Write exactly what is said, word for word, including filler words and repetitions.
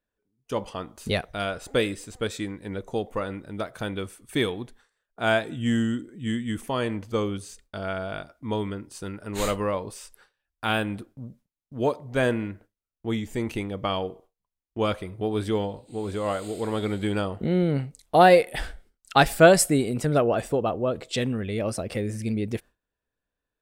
job hunt yeah. uh, space, especially in, in the corporate and, and that kind of field, uh, you you you find those uh, moments and, and whatever else. And what then were you thinking about working? What was your what was your all right? What, what am I going to do now? Mm, I I firstly, in terms of like what I thought about work generally, I was like, okay, this is going to be a different.